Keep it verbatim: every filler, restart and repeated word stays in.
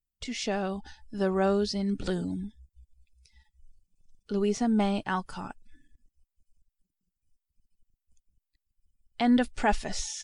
to show the rose in bloom. Louisa May Alcott. End of Preface.